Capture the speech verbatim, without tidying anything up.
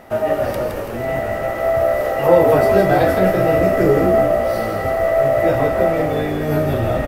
Oh, first the back side is the how come you